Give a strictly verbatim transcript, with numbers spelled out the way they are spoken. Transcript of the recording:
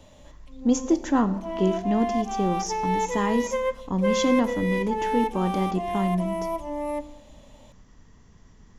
Mister Trump gave no details on the size or mission of a military border deployment.